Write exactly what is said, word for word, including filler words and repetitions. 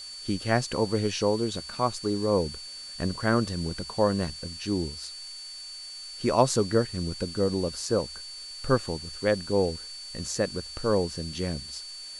He cast over his shoulders a costly robe, and crowned him with a coronet of jewels. He also girt him with a girdle of silk, purfled with red gold, and set with pearls and gems,